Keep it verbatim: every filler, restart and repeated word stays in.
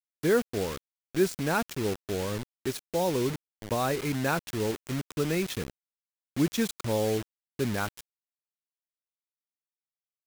Therefore, this natural form is followed by a natural inclination, which is called the natural.